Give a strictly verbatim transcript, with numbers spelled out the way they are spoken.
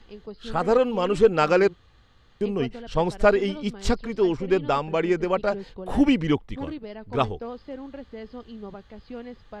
সাধারণ মানুষের নাগালের জন্যই সংস্থার এই ইচ্ছাকৃত ওষুধের দাম বাড়িয়ে দেওয়াটা খুবই বিরক্তিকর। গ্রাহক